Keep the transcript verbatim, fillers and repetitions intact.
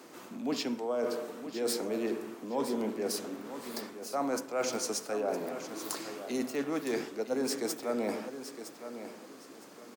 Мучим бывает бесом или многими бесами. Самое страшное состояние. И те люди Гадаринской страны,